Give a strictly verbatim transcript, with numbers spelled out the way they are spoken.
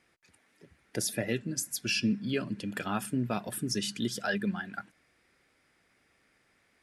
Das Verhältnis zwischen ihr und dem Grafen war offensichtlich allgemein akzeptiert.